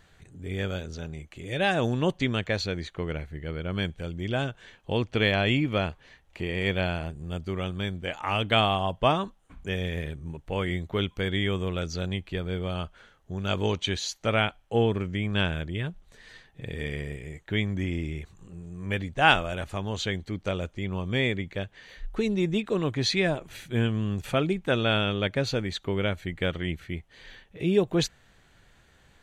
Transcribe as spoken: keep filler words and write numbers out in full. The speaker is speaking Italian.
di Eva Zanicchi. Era un'ottima casa discografica, veramente, al di là, oltre a Iva, che era naturalmente agapa, e poi in quel periodo la Zanicchi aveva una voce straordinaria, e quindi meritava, era famosa in tutta Latino America. Quindi dicono che sia um, fallita la, la casa discografica Riffi, e io questo